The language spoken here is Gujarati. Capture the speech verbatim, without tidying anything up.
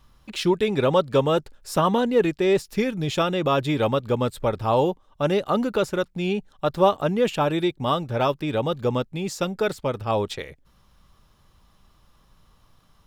શૂટિંગ રમતગમત સામાન્ય રીતે સ્થિર નિશાનેબાજી રમતગમત સ્પર્ધાઓ અને અંગકસરતની અથવા અન્ય શારીરિક માંગ ધરાવતી રમતગમતની સંકર સ્પર્ધાઓ છે.